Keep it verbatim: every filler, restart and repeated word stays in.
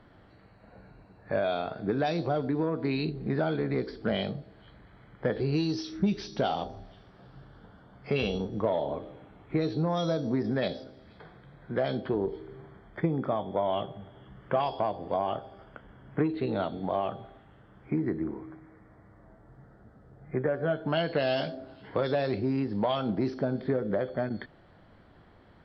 Uh, the life of devotee is already explained, that he is fixed up in God. He has no other business than to think of God, talk of God, preaching of God. He is a devotee. It does not matter whether he is born this country or that country.